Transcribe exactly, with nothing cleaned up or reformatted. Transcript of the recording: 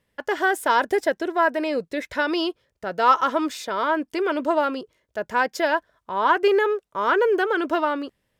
प्रातः सार्धचतुर्वादने उत्तिष्ठामि तदा अहं शान्तिम् अनुभवामि, तथा च आदिनम् आनन्दम् अनुभवामि।